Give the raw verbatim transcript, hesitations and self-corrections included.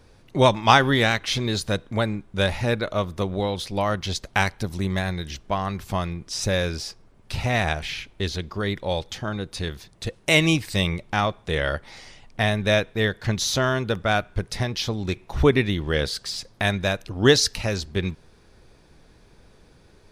Well, my reaction is that when the head of the world's largest actively managed bond fund says cash is a great alternative to anything out there, and that they're concerned about potential liquidity risks, and that risk has been